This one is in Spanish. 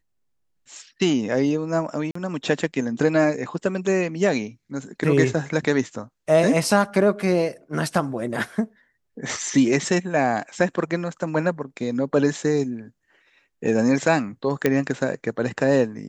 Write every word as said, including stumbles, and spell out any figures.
Sí, hay una, hay una muchacha que la entrena eh, justamente Miyagi. No sé, creo que esa Sí, es la que he visto. Eh, ¿Sí? esa creo que no es tan buena. Sí, esa es la. ¿Sabes por qué no es tan buena? Porque no aparece el, el Daniel San. Todos querían que, sa- que aparezca él